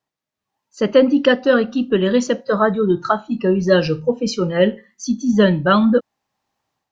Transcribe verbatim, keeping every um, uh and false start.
Cet indicateur équipe les récepteurs radio de trafic à usage professionnel Citizen Band.